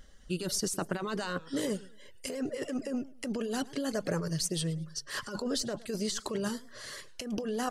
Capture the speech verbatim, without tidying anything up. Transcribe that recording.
γεύσες τα πράγματα. Ναι, είναι ε, ε, ε, ε, πολλά απλά τα πράγματα στη ζωή μας. Ακόμα σε τα πιο δύσκολα, είναι πολλά